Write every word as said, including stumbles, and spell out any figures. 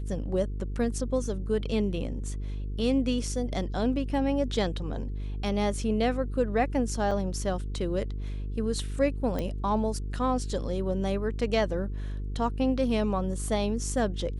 consistent with the principles of good Indians, indecent and unbecoming a gentleman, and as he never could reconcile himself to it, he was frequently, almost constantly when they were together, talking to him on the same subject.